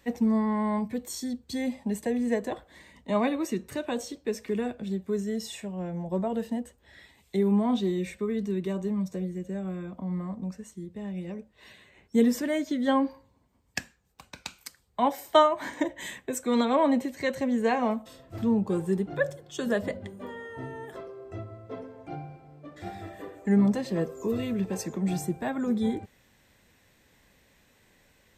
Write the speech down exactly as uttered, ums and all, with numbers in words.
mettre mon petit pied de stabilisateur. Et en vrai, du coup, c'est très pratique parce que là, je l'ai posé sur mon rebord de fenêtre. Et au moins, je suis pas obligée de garder mon stabilisateur en main. Donc ça, c'est hyper agréable. Il y a le soleil qui vient. Enfin. Parce qu'on a vraiment un été très très bizarre. Hein. Donc, c'est des petites choses à faire. Le montage, ça va être horrible parce que comme je sais pas vlogger...